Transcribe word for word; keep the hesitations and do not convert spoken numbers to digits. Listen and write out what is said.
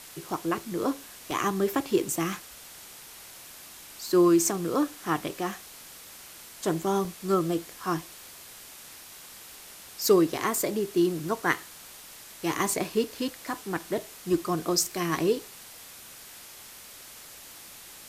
hoặc lát nữa gã mới phát hiện ra. Rồi sao nữa hả đại ca? Tròn vo ngờ nghịch hỏi. Rồi gã sẽ đi tìm ngốc ạ. À. Gã sẽ hít hít khắp mặt đất như con Oscar ấy.